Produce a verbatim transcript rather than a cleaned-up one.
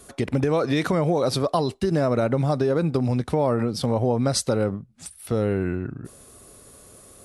Men det, var, det kommer jag ihåg, alltså alltid när jag var där, de hade, jag vet inte om hon är kvar som var hovmästare för